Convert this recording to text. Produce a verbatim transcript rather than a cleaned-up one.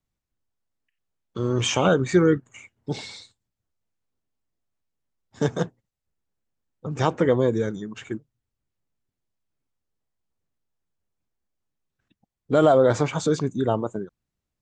مش عارف بيصير يكبر. انت حاطه جماد يعني ايه المشكله؟ لا لا بس مش حاسه اسم تقيل عامه يعني.